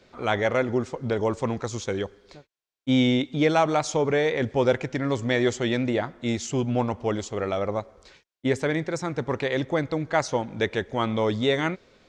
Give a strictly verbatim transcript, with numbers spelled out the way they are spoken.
La guerra del Golfo, del Golfo nunca sucedió. Claro. Y, y él habla sobre el poder que tienen los medios hoy en día y su monopolio sobre la verdad. Y está bien interesante porque él cuenta un caso de que cuando llegan